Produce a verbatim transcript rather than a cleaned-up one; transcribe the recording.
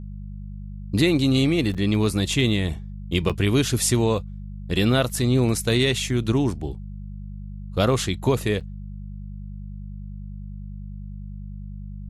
Деньги не имели для него значения, ибо превыше всего Ренар ценил настоящую дружбу, хороший кофе